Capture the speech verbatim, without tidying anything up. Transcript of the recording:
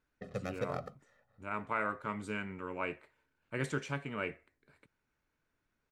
to mess it Yep. up. The Empire comes in, or like, I guess they're checking like